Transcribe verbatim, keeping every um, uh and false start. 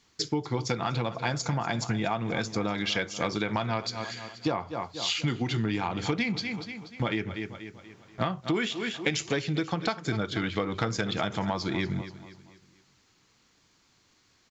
Facebook wird sein Anteil auf eins Komma eins Milliarden U S-Dollar geschätzt. Also der Mann hat ja eine gute Milliarde verdient. Mal eben. Ja, durch entsprechende Kontakte natürlich, weil du kannst ja nicht einfach mal so eben